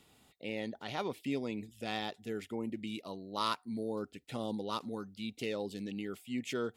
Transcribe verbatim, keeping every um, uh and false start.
And I have a feeling that there's going to be a lot more to come, a lot more details in the near future.